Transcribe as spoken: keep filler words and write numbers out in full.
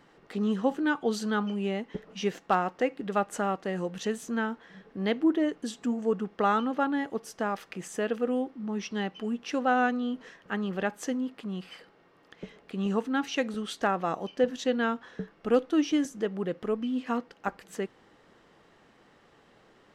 Knihovna oznamuje, že v pátek dvacátého března nebude z důvodu plánované odstávky serveru možné půjčování ani vracení knih. Knihovna však zůstává otevřena, protože zde bude probíhat akce